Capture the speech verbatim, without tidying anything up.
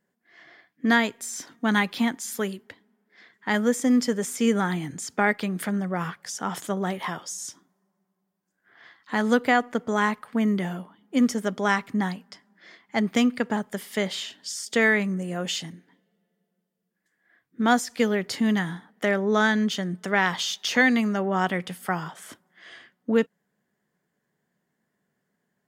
Nights, when I can't sleep, I listen to the sea lions barking from the rocks off the lighthouse. I look out the black window into the black night and think about the fish stirring the ocean. Muscular tuna, their lunge and thrash churning the water to froth, whip